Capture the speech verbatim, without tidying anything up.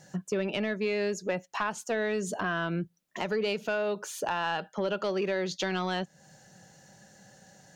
doing interviews with pastors, um, everyday folks, uh, political leaders, journalists.